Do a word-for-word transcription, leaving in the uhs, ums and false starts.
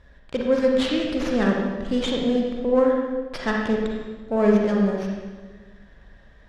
It was a treat to see how patiently poor Tackett bore his illness.